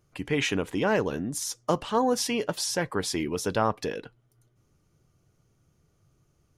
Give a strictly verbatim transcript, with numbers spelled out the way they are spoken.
occupation of the islands, a policy of secrecy was adopted.